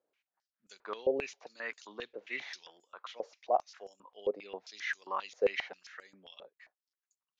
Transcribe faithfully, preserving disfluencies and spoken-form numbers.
The goal is to make LibVisual a cross-platform audio visualization framework.